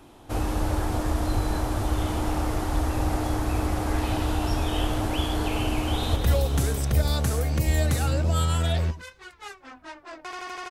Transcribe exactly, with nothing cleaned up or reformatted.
Io ho pescato ieri al mare.